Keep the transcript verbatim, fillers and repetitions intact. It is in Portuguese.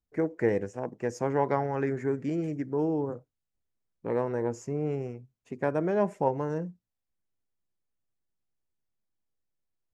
que eu quero, sabe? Que é só jogar um ali um joguinho de boa, jogar um negocinho, ficar da melhor forma, né?